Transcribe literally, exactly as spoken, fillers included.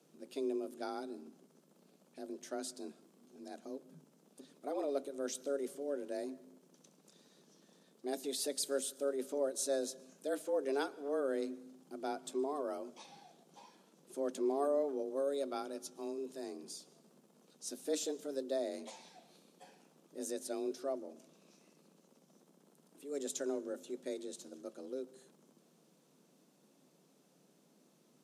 the kingdom of God and having trust in, in that hope. But I want to look at verse thirty-four today. Matthew six, verse thirty-four, it says, "Therefore do not worry about tomorrow, for tomorrow will worry about its own things. Sufficient for the day is its own trouble." If you would just turn over a few pages to the book of Luke.